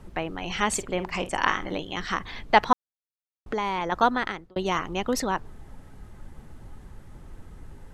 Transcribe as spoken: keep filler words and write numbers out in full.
ไปไหมห้าสิบเล่มใครจะอ่านอะไรอย่างเงี้ยค่ะแต่พอแปลแล้วก็มาอ่านตัวอย่างเนี่ยก็รู้สึกว่า